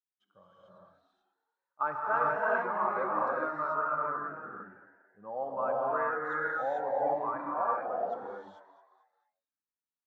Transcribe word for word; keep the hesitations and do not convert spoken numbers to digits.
I thank thy God every time I remember. In all my prayers, all of whom I always pray.